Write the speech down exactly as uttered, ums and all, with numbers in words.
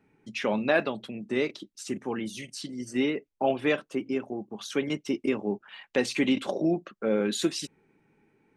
Si tu en as dans ton deck, c'est pour les utiliser envers tes héros, pour soigner tes héros. Parce que les troupes, euh, sauf si